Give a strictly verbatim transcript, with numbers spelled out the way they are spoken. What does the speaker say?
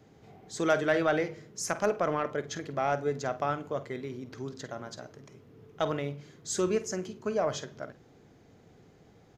सोलह जुलाई वाले सफल परमाणु परीक्षण के बाद वे जापान को अकेले ही धूल चटाना चाहते थे। अब उन्हें सोवियत संघ की कोई आवश्यकता नहीं।